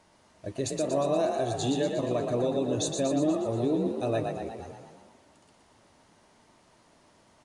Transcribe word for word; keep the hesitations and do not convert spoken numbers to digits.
Aquesta roda es gira per la calor d'una espelma o llum elèctrica.